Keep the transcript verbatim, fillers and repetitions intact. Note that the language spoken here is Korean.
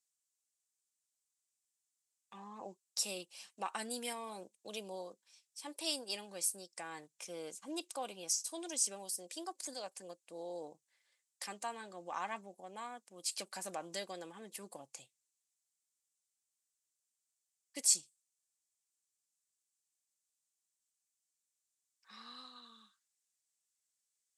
아 오케이. 막 아니면 우리 뭐 샴페인 이런 거 있으니까 그 한입거리 그냥 손으로 집어 먹을 수 있는 핑거푸드 같은 것도 간단한 거 뭐 알아보거나 뭐 직접 가서 만들거나 뭐 하면 좋을 것 같아. 그치? 아.